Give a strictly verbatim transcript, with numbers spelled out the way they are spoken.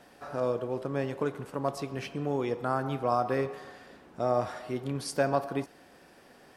Dovolte mi několik informací k dnešnímu jednání vlády. Jedním z témat, který